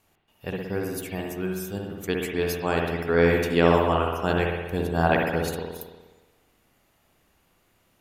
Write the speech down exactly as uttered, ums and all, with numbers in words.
It occurs as translucent, vitreous white to gray to yellow monoclinic prismatic crystals.